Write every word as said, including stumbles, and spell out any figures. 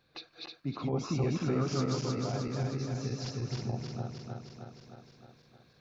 because he is